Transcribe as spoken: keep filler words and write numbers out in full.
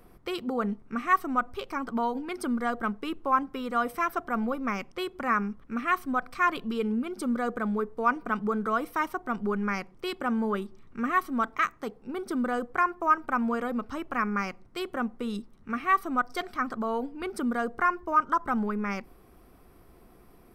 Tí buồn, mà hát một phía càng tập bốn miên chùm rơi bằng pi pon pi rồi pha pháp bằng môi mẹt. Tí pram, mà hát một Caribbean miên chùm rơi bằng môi pon bằng buồn rồi pha pháp bằng buồn mẹt. Tí pram mùi, mà hát một Arctic miên chùm rơi pram pon bằng môi rồi mà phây pram mẹt. Tí pram pi, mà hát một chân càng tập bốn miên chùm rơi pram pon đắp bằng môi mẹt.